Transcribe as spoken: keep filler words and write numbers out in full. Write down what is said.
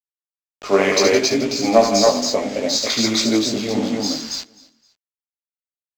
Creativity is not something exclusive to humans.